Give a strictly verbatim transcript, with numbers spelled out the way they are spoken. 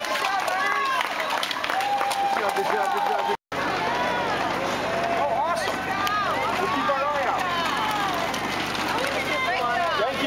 job, good job, good job. Oh, awesome. We'll keep our eye out. Thank you.